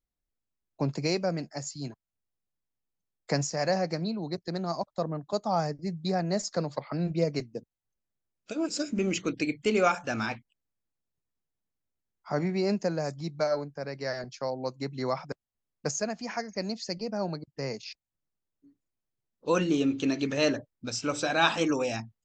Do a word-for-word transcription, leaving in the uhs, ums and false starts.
كنت جايبها من أسينا، كان سعرها جميل وجبت منها أكتر من قطعة هديت بيها، الناس كانوا فرحانين بيها جدا. طيب يا صاحبي، مش كنت جبت لي واحدة معاك؟ حبيبي أنت اللي هتجيب بقى وأنت راجع إن شاء الله تجيب لي واحدة. بس أنا في حاجة كان نفسي أجيبها وما جبتهاش. قول لي يمكن اجيبها لك، بس لو سعرها حلو يعني.